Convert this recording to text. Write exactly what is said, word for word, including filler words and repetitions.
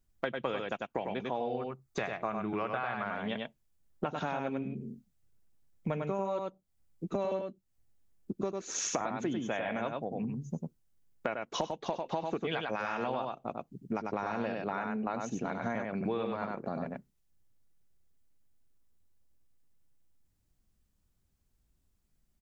ไปเปิดจากกล่องที่เขาแจกตอนดูแล้วได้มาอย่างเงี้ยราคามันมันก็ก็ก็สามสี่แสนนะครับผมแต่ท็อปท็อปท็อปสุดนี่หลักล้านแล้วอ่ะแบบหลักล้านเลยล้านล้านสี่ล้านห้ามันเวอร์มากตอนนี้